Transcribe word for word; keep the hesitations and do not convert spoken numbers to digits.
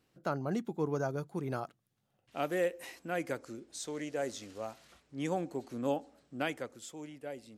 தான் மன்னிப்பு கோருவதாக கூறினார். 安倍内閣総理大臣は日本国の内閣総理大臣